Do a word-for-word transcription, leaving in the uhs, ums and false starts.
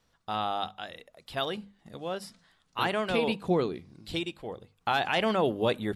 Uh, I, Kelly, it was? I don't know. Katie Corley. Katie Corley. I, I don't know what your